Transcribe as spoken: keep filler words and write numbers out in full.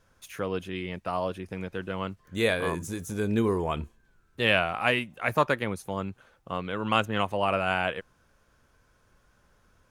trilogy anthology thing that they're doing. Yeah, um, it's it's the newer one. Yeah, I, I thought that game was fun. Um, it reminds me an awful lot of that. It,